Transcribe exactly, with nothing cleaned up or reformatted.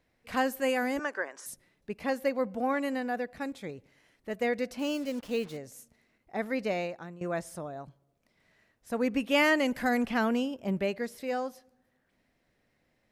because they are immigrants, because they were born in another country, that they're detained in cages every day on U S soil. So we began in Kern County in Bakersfield.